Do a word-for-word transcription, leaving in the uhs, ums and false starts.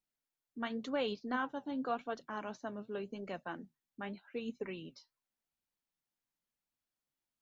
Mae'n dweud na fyddai'n gorfod aros am y flwyddyn gyfan, mae'n rhy ddrud.